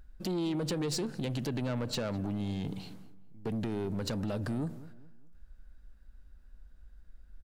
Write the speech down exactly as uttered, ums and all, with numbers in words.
Seperti macam biasa yang kita dengar macam bunyi benda macam belaga.